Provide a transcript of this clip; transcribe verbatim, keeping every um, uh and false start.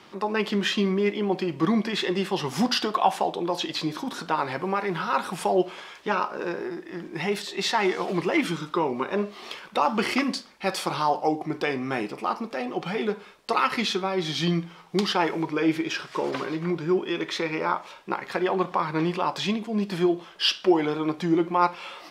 Dan denk je misschien meer iemand die beroemd is en die van zijn voetstuk afvalt omdat ze iets niet goed gedaan hebben. Maar in haar geval ja, uh, heeft, is zij om het leven gekomen. En daar begint het verhaal ook meteen mee. Dat laat meteen op hele tragische wijze zien hoe zij om het leven is gekomen. En ik moet heel eerlijk zeggen, ja, nou, ik ga die andere pagina niet laten zien. Ik wil niet te veel spoileren natuurlijk, maar